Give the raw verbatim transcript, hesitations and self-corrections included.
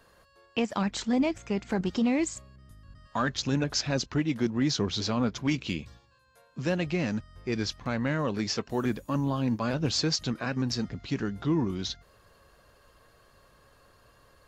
Is Arch Linux good for beginners? Arch Linux has pretty good resources on its wiki. Then again, it is primarily supported online by other system admins and computer gurus.